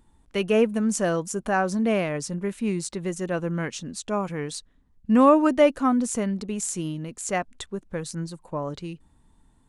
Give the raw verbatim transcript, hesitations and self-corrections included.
They gave themselves a thousand airs and refused to visit other merchants' daughters, nor would they condescend to be seen except with persons of quality.